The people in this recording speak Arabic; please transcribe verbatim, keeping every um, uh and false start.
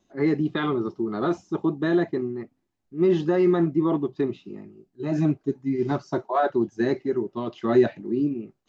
هي دي فعلا الزتونه، بس خد بالك ان مش دايما دي برضو بتمشي، يعني لازم تدي نفسك وقت وتذاكر وتقعد شويه حلوين